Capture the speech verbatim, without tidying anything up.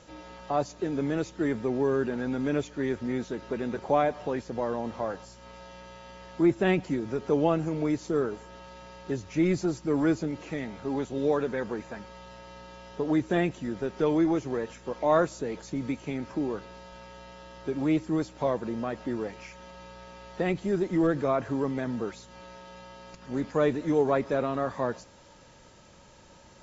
us in the ministry of the Word and in the ministry of music, but in the quiet place of our own hearts. We thank you that the one whom we serve is Jesus, the risen King, who is Lord of everything. But we thank you that though he was rich, for our sakes he became poor, that we through his poverty might be rich. Thank you that you are a God who remembers. We pray that you will write that on our hearts.